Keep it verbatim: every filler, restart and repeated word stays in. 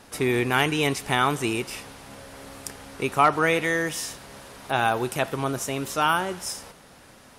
to ninety inch pounds each. The carburetors, uh, we kept them on the same sides.